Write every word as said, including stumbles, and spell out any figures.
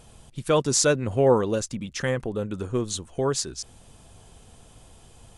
He felt a sudden horror lest he be trampled under the hooves of horses.